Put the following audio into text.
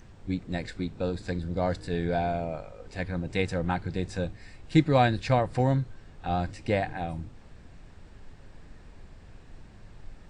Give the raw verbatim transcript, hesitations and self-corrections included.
week, next week, those things in regards to uh, Techonomic data or macro data. Keep your eye on the chart forum uh, to get um,